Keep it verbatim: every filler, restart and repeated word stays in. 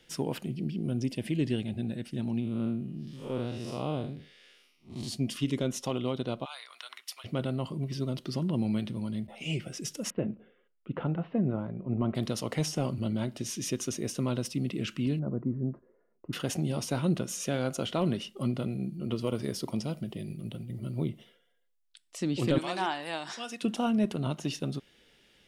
so oft, man sieht ja viele Dirigenten in der Elbphilharmonie, äh, ja, es sind viele ganz tolle Leute dabei und dann gibt es manchmal dann noch irgendwie so ganz besondere Momente, wo man denkt, hey, was ist das denn? Wie kann das denn sein? Und man kennt das Orchester und man merkt, es ist jetzt das erste Mal, dass die mit ihr spielen, aber die sind, die fressen ihr aus der Hand. Das ist ja ganz erstaunlich. Und dann, und das war das erste Konzert mit denen. Und dann denkt man, hui. Ziemlich und phänomenal, ja. War sie total nett und hat sich dann so